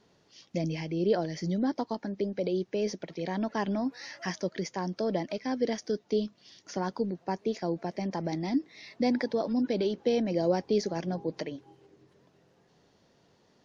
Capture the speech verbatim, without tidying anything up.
dan dihadiri oleh sejumlah tokoh penting P D I P seperti Rano Karno, Hasto Kristanto, dan Eka Wirastuti selaku Bupati Kabupaten Tabanan dan Ketua Umum P D I P Megawati Soekarno Putri.